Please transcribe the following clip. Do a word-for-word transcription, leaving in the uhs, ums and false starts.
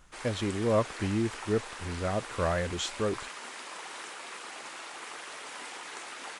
As he looked, the youth gripped his outcry at his throat.